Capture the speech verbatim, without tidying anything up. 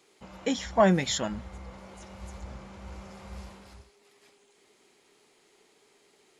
Ich freue mich schon.